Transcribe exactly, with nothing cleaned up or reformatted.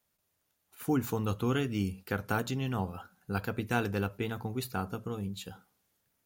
Fu il fondatore di Cartagine Nova, la capitale della appena conquistata provincia.